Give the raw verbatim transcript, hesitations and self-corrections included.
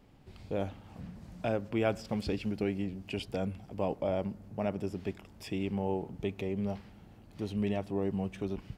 Yeah, uh, we had this conversation with Dougie just then about um, whenever there's a big team or big game that doesn't really have to worry much because